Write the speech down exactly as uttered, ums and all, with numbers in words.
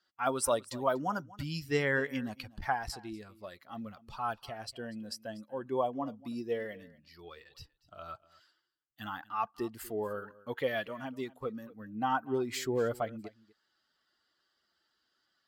I was like, do I want to be there in a capacity of like, I'm going to podcast during this thing, or do I want to be there and enjoy it? Uh, and I opted for, okay, I don't have the equipment. We're not really sure if I can get,